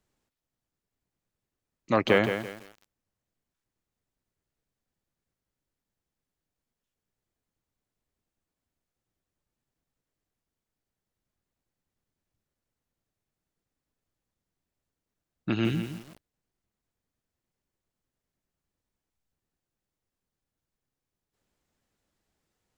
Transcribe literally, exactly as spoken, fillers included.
Ok. Mhm.